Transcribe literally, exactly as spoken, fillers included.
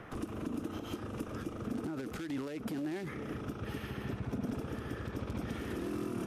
Another pretty lake in there.